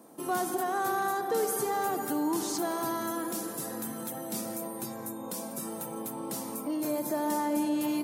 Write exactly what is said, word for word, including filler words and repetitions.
Возрадуйся, душа, лето и